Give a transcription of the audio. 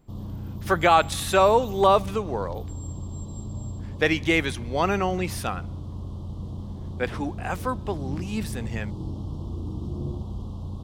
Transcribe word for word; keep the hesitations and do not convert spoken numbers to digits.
For God so loved the world that he gave his one and only Son, that whoever believes in him